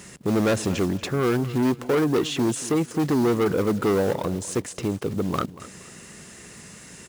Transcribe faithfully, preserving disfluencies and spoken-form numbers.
When the messenger returned, he reported that she was safely delivered of a girl on the sixteenth of the month.